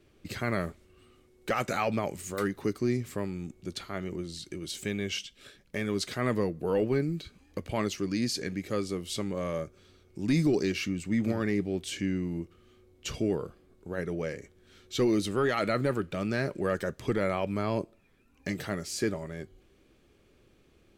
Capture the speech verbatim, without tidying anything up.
he kind of got the album out very quickly from the time it was it was finished, and it was kind of a whirlwind upon its release. And because of some uh, legal issues, we weren't able to tour right away. So it was very odd. I've never done that where like I put an album out and kind of sit on it